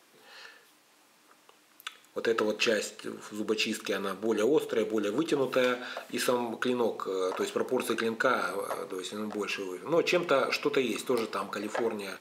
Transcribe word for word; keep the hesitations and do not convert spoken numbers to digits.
Вот эта вот часть в зубочистке, она более острая, более вытянутая, и сам клинок, то есть пропорции клинка, то есть он больше. Но чем-то что-то есть, тоже там Калифорния.